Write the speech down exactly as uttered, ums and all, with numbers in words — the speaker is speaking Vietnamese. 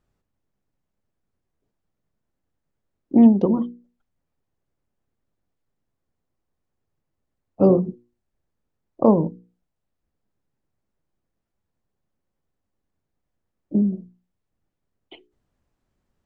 Ừ, đúng rồi. Ừ. Ừ. Ừ.